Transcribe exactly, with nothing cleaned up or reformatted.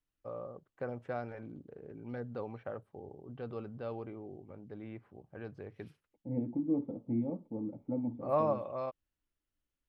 بيتكلم فيه عن ال- المادة ومش عارف والجدول الدوري ومندليف وحاجات زي كده. هي كل دي وثائقيات ولا أفلام وثائقية؟ اه اه